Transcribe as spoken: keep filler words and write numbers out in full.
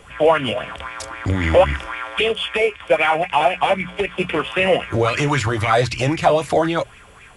California. Mm. In states that I, I, I'm fifty percent. Well, it was revised in California.